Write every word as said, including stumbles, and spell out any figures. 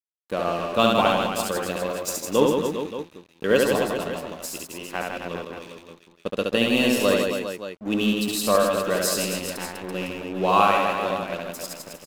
the gun violence, for example, locally, there is a lot of gun violence happening locally. But the thing is, like, we need to start addressing and tackling why gun violence is happening.